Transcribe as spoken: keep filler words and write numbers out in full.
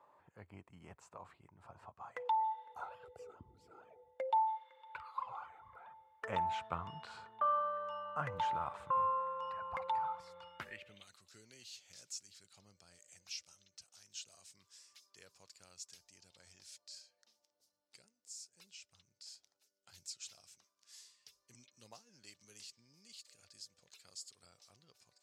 Er geht jetzt auf jeden Fall vorbei. Achtsam sein. Träumen. Entspannt. Einschlafen. Der Podcast. Ich bin Marco König. Herzlich willkommen bei Entspannt Einschlafen. Der Podcast, der dir dabei hilft, ganz entspannt einzuschlafen. Im normalen Leben, wenn ich nicht gerade diesen Podcast oder andere Podcasts